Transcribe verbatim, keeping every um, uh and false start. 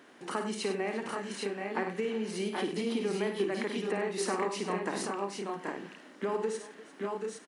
traditionnelle, traditionnelle avec des musiques et dix kilomètres de la capitale du Sahara occidental. Lors de, lors de